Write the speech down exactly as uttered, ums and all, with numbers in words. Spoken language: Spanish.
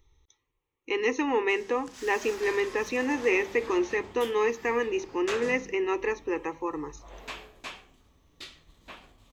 En ese momento, las implementaciones de este concepto no estaban disponibles en otras plataformas.